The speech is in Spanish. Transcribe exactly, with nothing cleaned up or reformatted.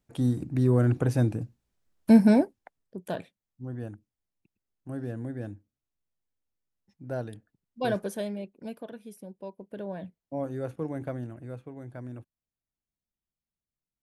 aquí vivo en el presente. Ujú, total. Muy bien, muy bien, muy bien. Dale. Pues, Bueno, pues ahí me, me corregiste un poco, pero bueno. oh, ibas por buen camino, ibas por buen camino.